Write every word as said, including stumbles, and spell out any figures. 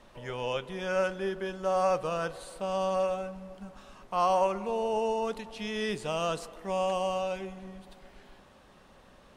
Your dearly beloved Son, our Lord Jesus Christ,